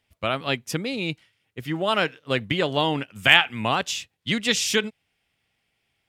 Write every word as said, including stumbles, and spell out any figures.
But I'm like, to me, if you want to like be alone that much, you just shouldn't